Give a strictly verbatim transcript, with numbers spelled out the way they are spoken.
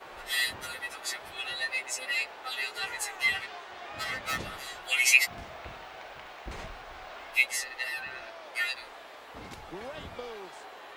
Toimi tuksen puolelle veniseni paljon tarvitsen tiedä. Oli siis Dixon käynyt. Great move.